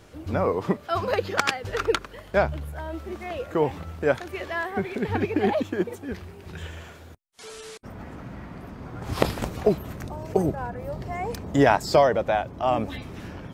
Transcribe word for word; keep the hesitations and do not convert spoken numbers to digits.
No. Oh my god. Yeah. It's um, pretty great. Cool. Okay. Yeah. Let's get, uh, have, a good, have a good day. You too. Oh. Oh my oh. god, are you okay? Yeah, sorry about that. Um, oh